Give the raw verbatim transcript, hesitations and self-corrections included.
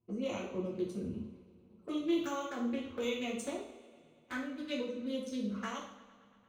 জি, আর কোনো কিছু নেই। খুবই খাওয়া কমপ্লিট হয়ে গেছে। আমি দিকে বসে দিয়েছি ভাত।